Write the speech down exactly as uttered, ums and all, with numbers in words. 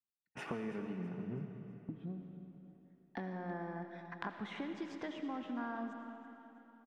swojej rodzinie. Mhm. Mhm. E, a poświęcić też można